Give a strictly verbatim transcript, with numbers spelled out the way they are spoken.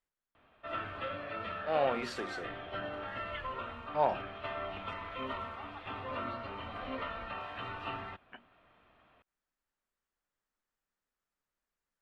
어, 있어, 있어. 어.